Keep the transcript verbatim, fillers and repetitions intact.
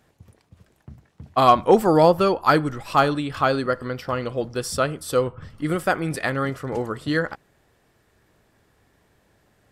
Um, overall, though, I would highly, highly recommend trying to hold this site. So even if that means entering from over here,